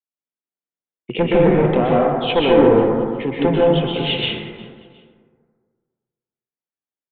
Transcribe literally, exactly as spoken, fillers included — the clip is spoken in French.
Et quelques moments plus tard, sur le dos, je tombe sur ce fichier.